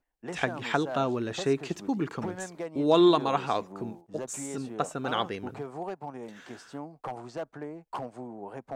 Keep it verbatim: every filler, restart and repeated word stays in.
حق حلقة ولا شيء كتبوا بالكومنتس، والله ما راح أعطيكم، أقسم قسما عظيما.